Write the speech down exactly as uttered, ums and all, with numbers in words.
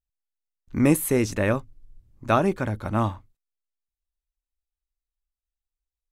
メッセージだよ。誰からかな？